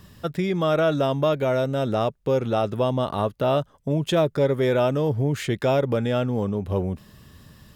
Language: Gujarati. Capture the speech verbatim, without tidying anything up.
થી મારા લાંબા ગાળાના લાભ પર લાદવામાં આવતા ઊંચા કરવેરાનો હું શિકાર બન્યાનું અનુભવું છું.